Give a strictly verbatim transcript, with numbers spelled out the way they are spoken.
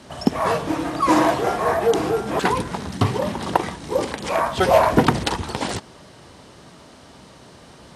Search. Search.